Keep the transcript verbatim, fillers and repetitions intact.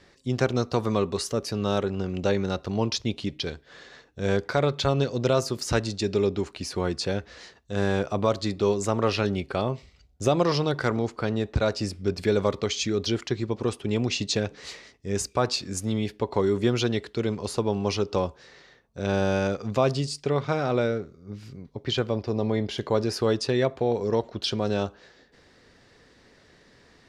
internetowym albo stacjonarnym, dajmy na to mączniki czy e, karaczany, od razu wsadzić je do lodówki, słuchajcie, e, a bardziej do zamrażalnika. Zamrożona karmówka nie traci zbyt wiele wartości odżywczych i po prostu nie musicie spać z nimi w pokoju. Wiem, że niektórym osobom może to e, wadzić trochę, ale w, opiszę Wam to na moim przykładzie. Słuchajcie, ja po roku trzymania